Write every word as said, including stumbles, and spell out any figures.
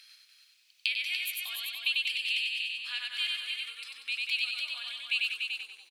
Athens Olympic থেকে ভারতের হয়ে প্রথম ব্যক্তিগত অলিম্পিক রূপে